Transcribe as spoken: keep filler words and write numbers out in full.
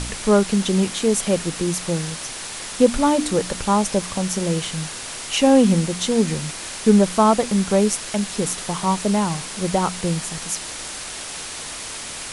broken Januccia's head with these words. He applied to it the plaster of consolation, showing him the children, whom the father embraced and kissed for half an hour without being satisfied.